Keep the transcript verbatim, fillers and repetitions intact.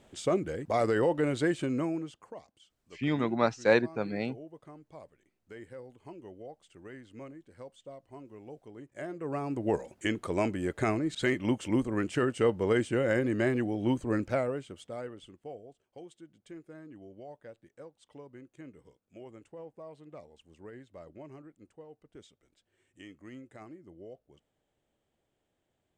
Sunday by the organization known as CROPS. Filme, alguma série também. They held hunger walks to raise money to help stop hunger locally and around the world. In Columbia County, Saint Luke's Lutheran Church of Balasia and Emmanuel Lutheran Parish of Stuyvesant Falls hosted the tenth annual walk at the Elks Club in Kinderhook. More than twelve thousand dollars was raised by one hundred twelve participants. In Greene County, the walk was